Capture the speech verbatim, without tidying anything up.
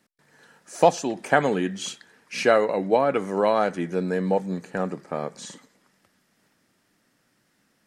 Fossil camelids show a wider variety than their modern counterparts.